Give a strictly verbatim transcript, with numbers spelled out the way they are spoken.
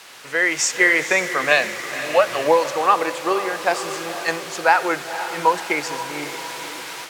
Very scary thing for men. What in the world is going on? But it's really your intestines, and, and so that would, in most cases, need